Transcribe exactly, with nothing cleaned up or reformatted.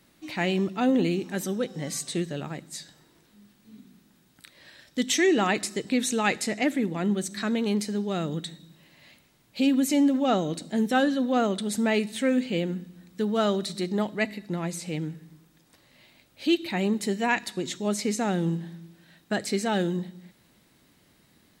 came only as a witness to the light. The true light that gives light to everyone was coming into the world. He was in the world, and though the world was made through him, the world did not recognize him. He came to that which was his own, but his own